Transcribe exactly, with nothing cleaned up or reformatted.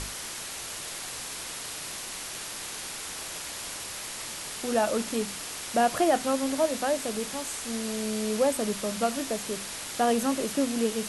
Oula, ok. Bah après, il y a plein d'endroits, mais pareil, ça dépend si... Ouais, ça dépend de plein de trucs, parce que, par exemple, est-ce que vous voulez rester